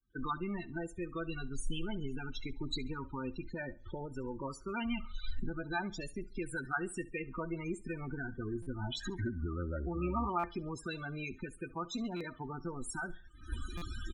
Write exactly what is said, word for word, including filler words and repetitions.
godine, dvadeset pet godina do snimanja izdavačke kuće Geopoetika je povod za ovo gostovanje. Dobar dan, čestitke za dvadeset pet godina istrajnog rada u izdavaštvu. U nimalo lakim uslovima, ni kad ste počinjali, a pogotovo sad.